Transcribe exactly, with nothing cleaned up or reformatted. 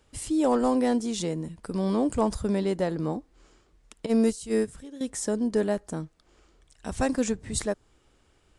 fille en langue indigène, que mon oncle entremêlait d'allemand, et monsieur Fridriksson de latin, afin que je puisse la